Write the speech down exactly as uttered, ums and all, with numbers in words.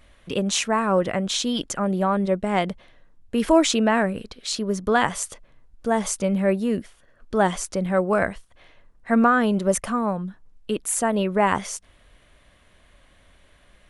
in shroud and sheet on yonder bed. Before she married, she was blessed, blessed in her youth, blessed in her worth. Her mind was calm, its sunny rest.